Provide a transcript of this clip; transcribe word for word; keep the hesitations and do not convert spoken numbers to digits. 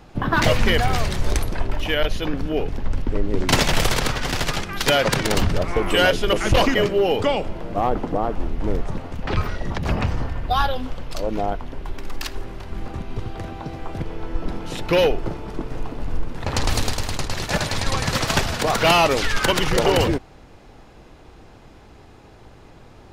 Okay, no. Just in the wall. Exactly. Just in the fucking wall. Go! Behind you, behind you, man. Got him. Or not. Let's go. Got him. What is you doing?